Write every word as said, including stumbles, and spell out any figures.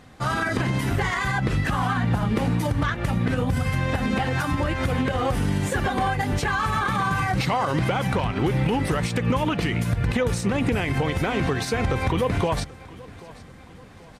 Fabcon, bangong kumakabloom, tanggal amoy kulog sa bango ng Charm. Charm Fabcon with Bloom Fresh technology kills ninety-nine point nine percent of kulog cost.